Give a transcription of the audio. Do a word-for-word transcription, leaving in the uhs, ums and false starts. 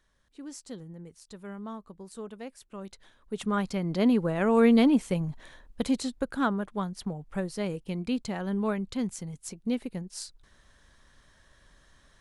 She was still in the midst of a remarkable sort of exploit, which might end anywhere or in anything, but it had become at once more prosaic in detail and more intense in its significance.